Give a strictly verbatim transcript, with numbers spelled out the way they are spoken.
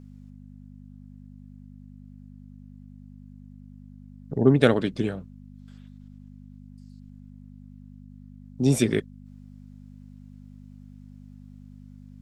俺みたいなこと言ってるやん。人生で